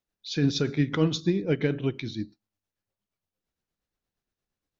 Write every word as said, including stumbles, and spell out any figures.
sense que hi consti aquest requisit.